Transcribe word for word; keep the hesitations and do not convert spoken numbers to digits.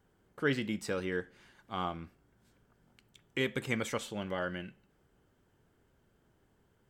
crazy detail here. Um, it became a stressful environment